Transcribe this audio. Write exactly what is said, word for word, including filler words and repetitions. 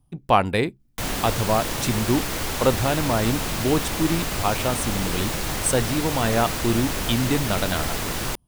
പാണ്ഡെ അഥവാ ചിന്തു പ്രധാനമായും ഭോജ്പുരി ഭാഷാ സിനിമകളിൽ സജീവമായ ഒരു ഇന്ത്യൻ നടനാണ്.